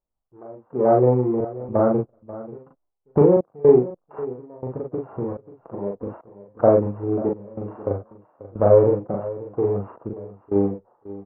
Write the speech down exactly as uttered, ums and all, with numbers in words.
mas que além do trabalho, tem que uma outra pessoa, uma pessoa, cara de igreja, vai orientar as pessoas que vão ser